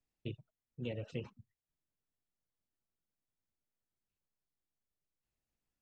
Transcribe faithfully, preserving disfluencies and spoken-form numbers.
thì nghe được thì